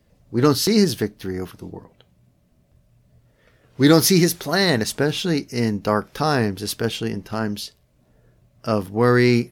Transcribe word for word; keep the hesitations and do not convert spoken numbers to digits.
We don't see his victory over the world. We don't see his plan, especially in dark times, especially in times of worry